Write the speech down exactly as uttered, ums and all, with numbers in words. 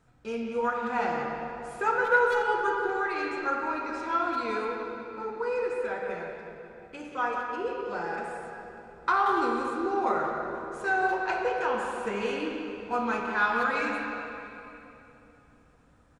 in your head. Some of those old recordings are going to tell you, oh, wait a second, if I eat less, I'll lose more. So I think I'll save on my calories.